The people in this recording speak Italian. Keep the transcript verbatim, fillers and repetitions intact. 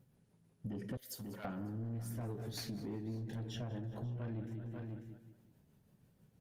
Del terzo piano non è stato possibile rintracciare ancora le